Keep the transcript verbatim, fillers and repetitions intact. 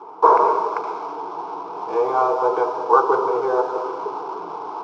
Hang on a second, work with me here.